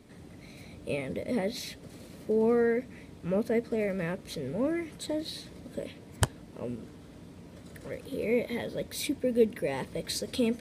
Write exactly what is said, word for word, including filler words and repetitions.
and it has four multiplayer maps and more, it says. Okay, um, right here it has like super good graphics. The camp